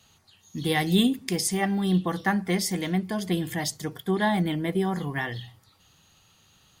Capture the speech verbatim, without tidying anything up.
De allí que sean muy importantes elementos de infraestructura en el medio rural.